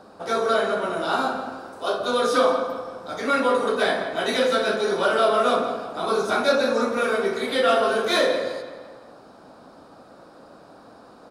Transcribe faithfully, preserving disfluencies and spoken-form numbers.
அக்கா கூட என்ன பண்ணனா பத்து வருஷம் அக்ரிமெண்ட் போட்டு கொடுத்தேன். நடிகர் சங்கத்துக்கு வருட வருடம் நமது சங்கத்தின் உறுப்பினர்கள் கிரிக்கெட் ஆடுவதற்கு